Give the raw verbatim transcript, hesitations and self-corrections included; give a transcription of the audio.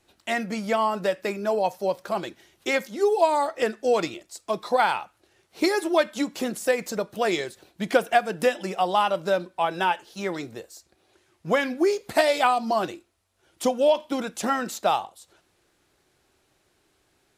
and beyond that they know are forthcoming. If you are an audience, a crowd, here's what you can say to the players, because evidently a lot of them are not hearing this. When we pay our money to walk through the turnstiles,